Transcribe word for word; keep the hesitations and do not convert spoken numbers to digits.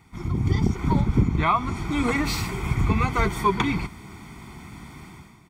Plastic op. Ja, omdat het nieuw is. Het komt net uit de fabriek.